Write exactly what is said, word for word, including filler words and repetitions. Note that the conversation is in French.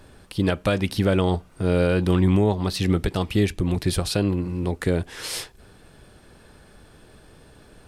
qui n'a pas d'équivalent euh, dans l'humour. Moi, si je me pète un pied, je peux monter sur scène. Donc, euh,